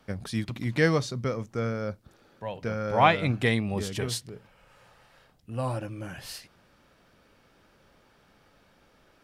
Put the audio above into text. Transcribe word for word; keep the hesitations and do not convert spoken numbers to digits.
Because you you gave us a bit of the... Bro, the, the Brighton game was yeah, just... Lord of mercy.